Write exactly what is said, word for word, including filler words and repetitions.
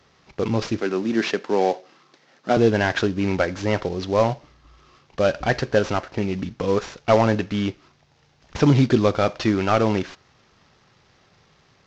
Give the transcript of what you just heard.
but mostly for the leadership role rather than actually leading by example as well. But I took that as an opportunity to be both. I wanted to be someone he could look up to, not only